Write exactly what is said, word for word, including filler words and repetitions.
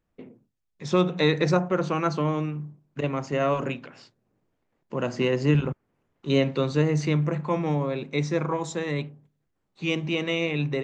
Eso, eh, esas personas son demasiado ricas, por así decirlo. Y entonces siempre es como el, ese roce de quién tiene el